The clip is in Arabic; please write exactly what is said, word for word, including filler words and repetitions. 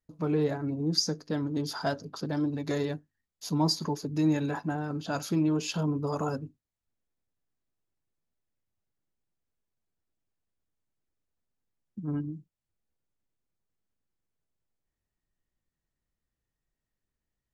مستقبلية، يعني نفسك تعمل ايه في حياتك في الأيام اللي جاية في مصر وفي الدنيا اللي احنا مش عارفين ايه وشها من ظهرها دي؟ مم.